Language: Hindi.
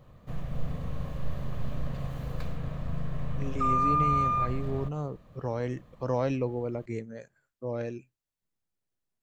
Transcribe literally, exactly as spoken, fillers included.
लेजी नहीं है भाई, वो ना रॉयल रॉयल लोगो वाला गेम है। रॉयल।